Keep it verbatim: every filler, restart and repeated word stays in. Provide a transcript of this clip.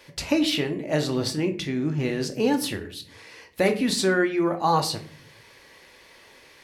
expectation as listening to his answers. Thank you, sir. You are awesome.